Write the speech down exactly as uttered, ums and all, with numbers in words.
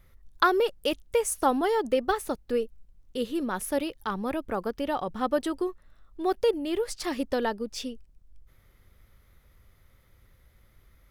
ଆମେ ଏତେ ସମୟ ଦେବା ସତ୍ତ୍ୱେ, ଏହି ମାସରେ ଆମର ପ୍ରଗତିର ଅଭାବ ଯୋଗୁଁ ମୋତେ ନିରୁତ୍ସାହିତ ଲାଗୁଛି।